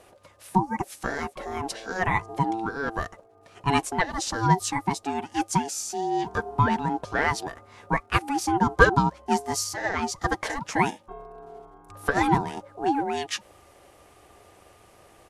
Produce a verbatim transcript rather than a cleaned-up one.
four to five times hotter than lava. And it's not a solid surface, dude, it's a sea of boiling plasma, where every single bubble is the size of a country. Finally, we reach